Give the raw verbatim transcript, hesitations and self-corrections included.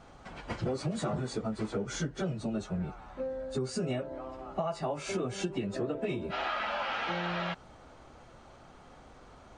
我从小就喜欢足球，是正宗的球迷。九四年，巴乔射失点球的背影。